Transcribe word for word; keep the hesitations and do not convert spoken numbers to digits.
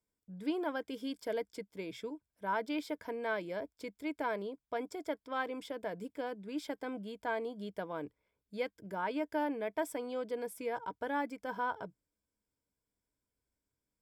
द्विनवतिः चलच्चित्रेषु राजेशखन्नाय चित्रितानि पञ्चचत्वारिंशदधिक द्विशतं गीतानि गीतवान्, यत् गायक नट संयोजनस्य अपराजितः अभिनेता च भूमिकायाः कृते समर्पितम्।